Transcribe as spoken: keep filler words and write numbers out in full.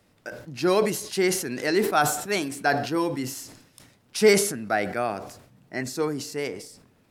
Job is chastened. Eliphaz thinks that Job is chastened by God. And so he says,